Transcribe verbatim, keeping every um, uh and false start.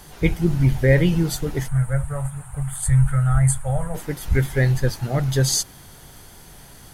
It would be very useful if my web browser could synchronize all of its preferences, not just